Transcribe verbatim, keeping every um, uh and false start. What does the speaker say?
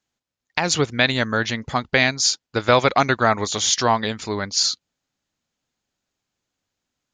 As with many emerging punk bands, the Velvet Underground was a strong influence.